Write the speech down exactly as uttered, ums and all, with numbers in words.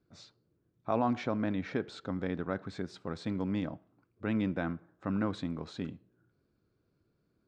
How long shall many ships convey the requisites for a single meal, bringing them from no single sea?